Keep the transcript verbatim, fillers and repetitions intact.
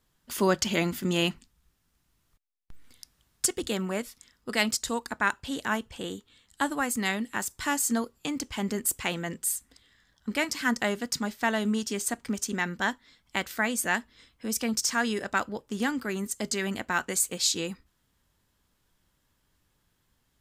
Look forward to hearing from you. To begin with, we're going to talk about P I P, otherwise known as Personal Independence Payments. I'm going to hand over to my fellow media subcommittee member, Ed Fraser, who is going to tell you about what the Young Greens are doing about this issue.